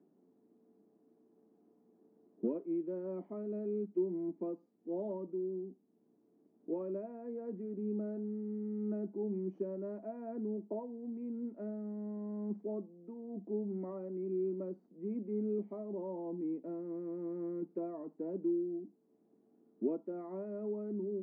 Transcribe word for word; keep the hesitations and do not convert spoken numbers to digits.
وإذا حللتم فاصطادوا ولا يجرمنكم شنآن قوم أن صدوكم عن المسجد الحرام أن تعتدوا وتعاونوا